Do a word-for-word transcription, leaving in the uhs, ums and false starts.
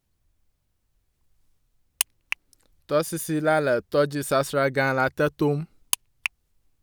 Tɔsisi la le tɔdzisasra gã la te tom.